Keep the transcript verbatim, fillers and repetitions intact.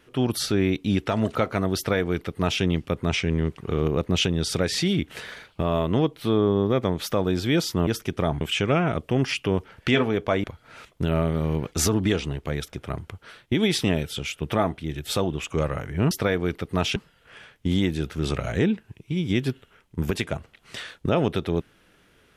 Турции и тому, как она выстраивает отношения по отношению, отношения с Россией, ну вот, да, там стало известно поездки Трампа вчера о том, что первые поездки, зарубежные поездки Трампа. И выясняется, что Трамп едет в Саудовскую Аравию, выстраивает отношения, едет в Израиль и едет в Ватикан. Да, вот это вот